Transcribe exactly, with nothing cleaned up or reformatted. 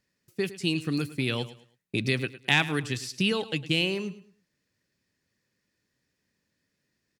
fifteen from the field. He did average a steal a game.